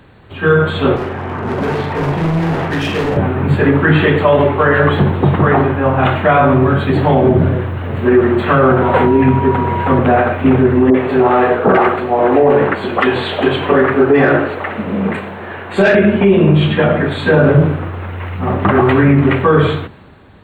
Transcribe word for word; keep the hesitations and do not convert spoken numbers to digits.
Church, so let's continue. Appreciate that. He said he appreciates all the prayers. Just pray that they'll have traveling mercies home as they return. I believe they're going to come back either late tonight or tomorrow morning. So just, just pray for them. Second Kings chapter seven. I'm going to read the first